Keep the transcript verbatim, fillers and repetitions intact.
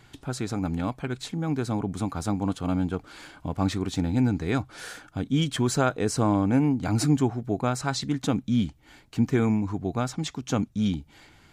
십팔 세 이상 남녀 팔백칠 명 대상으로 무선 가상번호 전화면접 방식으로 진행했는데요. 이 조사에서는 양승조 후보가 사십일 점 이, 김태흠 후보가 삼십구 점 이,